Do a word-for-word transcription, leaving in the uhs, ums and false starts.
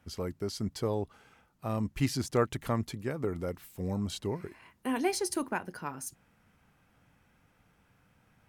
It's like this until um, pieces start to come together that form a story. Now, let's just talk about the cast.